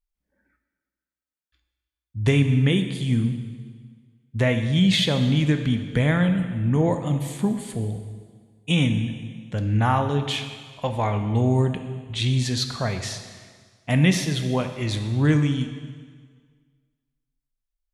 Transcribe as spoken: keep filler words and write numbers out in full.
They make you that ye shall neither be barren nor unfruitful in the knowledge of our Lord Jesus Christ. And this is what is really